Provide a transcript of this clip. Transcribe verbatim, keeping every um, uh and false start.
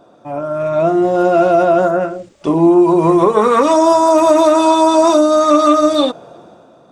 तू